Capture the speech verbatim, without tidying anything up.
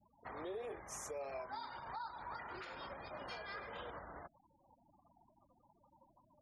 mais ça...